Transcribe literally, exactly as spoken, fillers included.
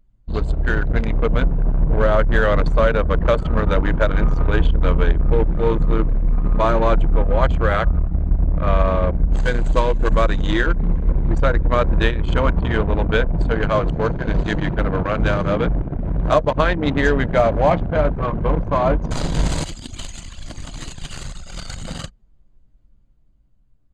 With Superior Cleaning Equipment. We're out here on a site of a customer that we've had an installation of a full closed loop biological wash rack. Uh, it's been installed for about a year. We decided to come out today and show it to you a little bit, show you how it's working and give you kind of a rundown of it. Out behind me here we've got wash pads on both sides.